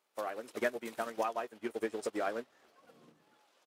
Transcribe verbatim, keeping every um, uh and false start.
our islands. Again, we'll be encountering wildlife and beautiful visuals of the island.